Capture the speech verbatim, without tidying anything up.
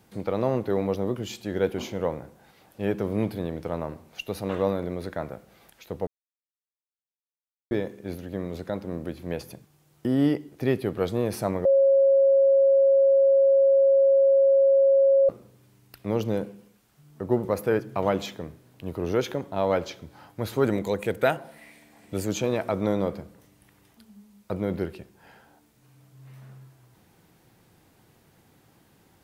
С метрономом его можно выключить и играть очень ровно. И это внутренний метроном, что самое главное для музыканта, чтобы и с другими музыкантами быть вместе. И третье упражнение, самое главное. Нужно губы поставить овальчиком, не кружочком, а овальчиком. Мы сводим уголки рта до звучания одной ноты, одной дырки.